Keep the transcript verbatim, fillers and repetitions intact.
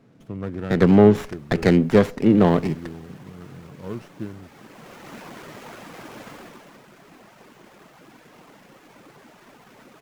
At the most, I can just ignore it.